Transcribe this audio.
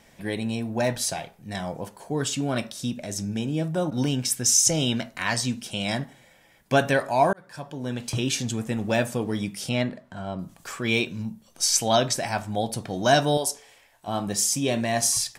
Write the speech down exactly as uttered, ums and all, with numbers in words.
creating a website. Now, of course, you want to keep as many of the links the same as you can, but there are a couple limitations within Webflow where you can um, create slugs that have multiple levels. Um, the C M S